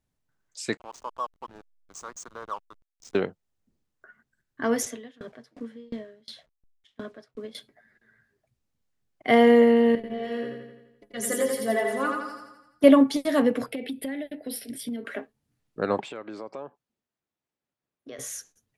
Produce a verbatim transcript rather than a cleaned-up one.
C'est Constantin Ier. C'est vrai que celle-là, elle est un peu difficile. Ah ouais, celle-là, j'aurais pas trouvé. Euh... J'aurais pas trouvé. Euh... Celle-là, tu dois la voir. Quel empire avait pour capitale Constantinople? L'Empire byzantin? Yes.